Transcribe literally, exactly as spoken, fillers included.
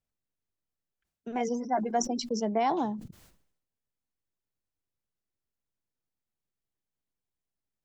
Mas você sabe bastante coisa dela?